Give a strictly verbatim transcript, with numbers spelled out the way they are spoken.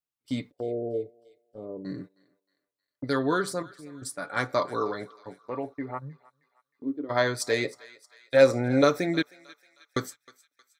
people, um, there were some teams that I thought were ranked a little too high. Look at Ohio State. It has nothing to do with